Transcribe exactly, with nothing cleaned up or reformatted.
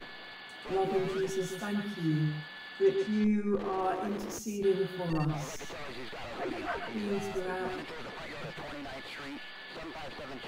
Lord of Jesus, thank you that you are interceding for us. Please, without